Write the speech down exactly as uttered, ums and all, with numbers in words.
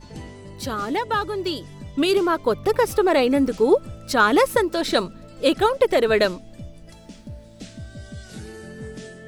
చాలా బాగుంది! మీరు మా కొత్త కస్టమర్ అయినందుకు చాలా సంతోషం. ఎకౌంటు తెరవడం